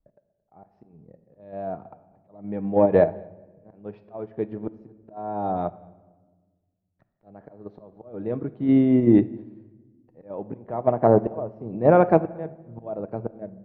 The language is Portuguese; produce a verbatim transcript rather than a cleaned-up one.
assim, é, aquela memória, né, nostálgica de você estar tá na casa da sua avó. Eu lembro que é, eu brincava na casa dela, assim, não era na casa da minha avó, era na casa da minha